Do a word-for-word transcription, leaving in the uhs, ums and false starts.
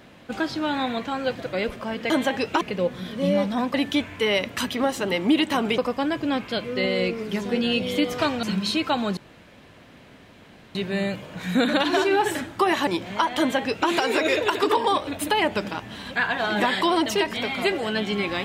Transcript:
昔はあの短冊とかよく書いた短冊あけど、今なんかりきって書きましたね。見るたんび書かなくなっちゃって、逆に季節感が寂しいかも。自分私はすっごい歯にあ短冊あ短冊あここもツタヤとかああるある学校の近くとか全部同じ願い。